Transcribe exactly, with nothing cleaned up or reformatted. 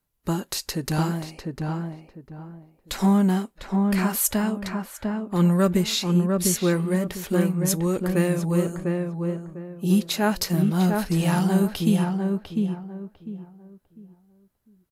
but to die, but to die, to die, torn up, torn cast up, out, cast out on rubbish on heaps rubbish where red heaps, flames red work, flames their will, work their will, each atom each of atom the aloe key.